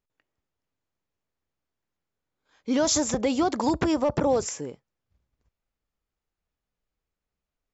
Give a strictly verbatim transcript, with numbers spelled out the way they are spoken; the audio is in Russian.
леша задает глупые вопросы